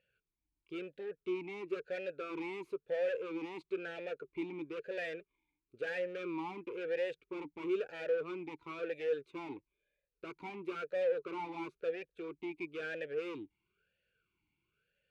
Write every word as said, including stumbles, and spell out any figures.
किंतु टीने जखन द रेस फॉर एवरेस्ट नामक फिल्म देखलनि जाहिमे माउंट एवरेस्ट पर पहिल आरोहण देखाओल गेल छल तखन जाकऽ ओकरा वास्तविक चोटीक ज्ञान भेल।